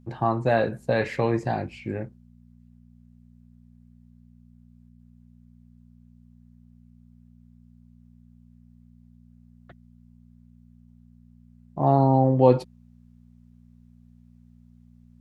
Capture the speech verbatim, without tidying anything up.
汤再再收一下汁。嗯，我